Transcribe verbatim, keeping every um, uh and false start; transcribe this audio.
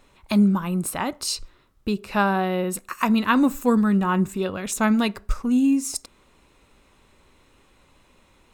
and mindset, because I mean, I'm a former non-feeler, so I'm like, please